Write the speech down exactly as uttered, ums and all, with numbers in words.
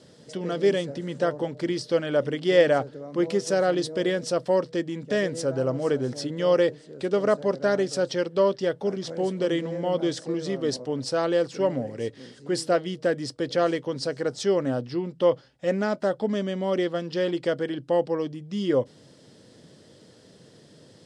una vera intimità con Cristo nella preghiera, poiché sarà l'esperienza forte ed intensa dell'amore del Signore che dovrà portare i sacerdoti a corrispondere in un modo esclusivo e sponsale al suo amore. Questa vita di speciale consacrazione, ha aggiunto, è nata come memoria evangelica per il popolo di Dio,